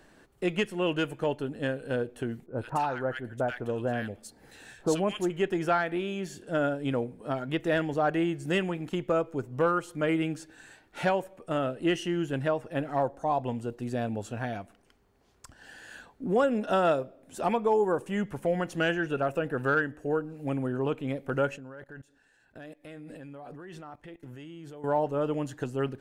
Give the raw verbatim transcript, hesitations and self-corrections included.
it gets a little difficult to, uh, to uh, tie records back to those animals. So once we get these I Ds, uh, you know, uh, get the animals' I Ds, then we can keep up with births, matings, health uh, issues, and health and our problems that these animals have. One, uh, I'm going to go over a few performance measures that I think are very important when we're looking at production records. And, and the reason I picked these over all the other ones is because they're the